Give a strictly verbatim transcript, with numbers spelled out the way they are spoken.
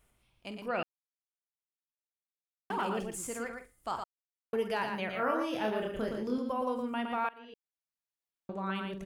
and growth. No, I would consider it fun. I would have gotten there early. I would have put lube all over my body, aligned with